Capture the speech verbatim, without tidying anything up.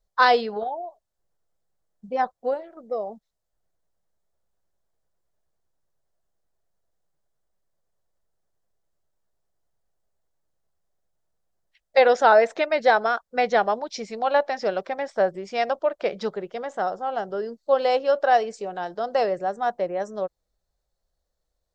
Ahí vos, de acuerdo. Pero sabes que me llama, me llama muchísimo la atención lo que me estás diciendo, porque yo creí que me estabas hablando de un colegio tradicional donde ves las materias normales.